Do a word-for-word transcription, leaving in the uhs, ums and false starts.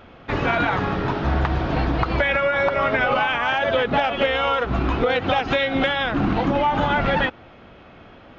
Pero ladrona baja, tú estás peor, tú estás en nada. ¿Cómo vamos a remeter?